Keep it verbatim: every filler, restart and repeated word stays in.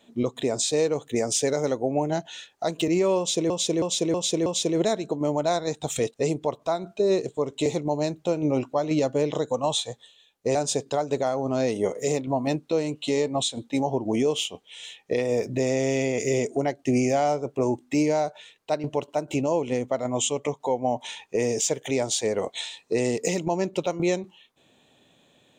los crianceros, crianceras de la comuna han querido cele- cele- cele- cele- celebrar y conmemorar esta fecha. Es importante porque es el momento en el cual Illapel reconoce el ancestral de cada uno de ellos. Es el momento en que nos sentimos orgullosos eh, de eh, una actividad productiva tan importante y noble para nosotros como eh, ser crianceros. Eh, es el momento también